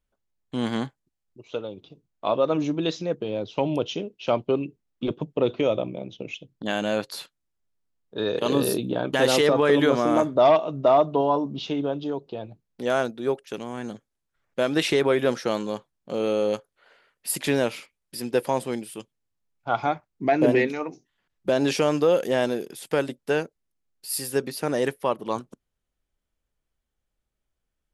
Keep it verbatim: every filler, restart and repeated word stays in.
Hı hı. Bu seneki. Abi adam jübilesini yapıyor yani. Son maçı şampiyon yapıp bırakıyor adam yani sonuçta. Yani evet. Ee, Yalnız Yani ben penaltı şeye bayılıyorum ha. attırılmasından daha daha doğal bir şey bence yok yani. Yani yok canım, aynen. Ben de şeye bayılıyorum şu anda. Ee, Skriniar. Bizim defans oyuncusu. Aha, ben de Ben beğeniyorum. ben de şu anda yani Süper Lig'de sizde bir tane herif vardı lan.